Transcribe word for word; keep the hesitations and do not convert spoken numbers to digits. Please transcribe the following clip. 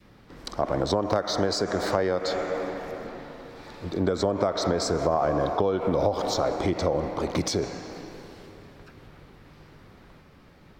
habe eine Sonntagsmesse gefeiert und in der Sonntagsmesse war eine goldene Hochzeit, Peter und Brigitte.